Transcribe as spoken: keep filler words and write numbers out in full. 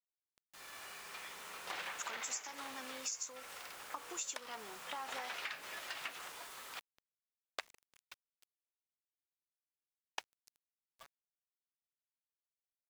W końcu stanął na miejscu, opuścił ramię prawe